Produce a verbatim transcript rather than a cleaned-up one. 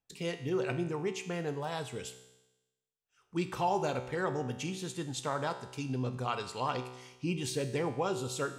can't do it. I mean, the rich man and Lazarus, we call that a parable, but Jesus didn't start out the kingdom of God as like. He just said there was a certain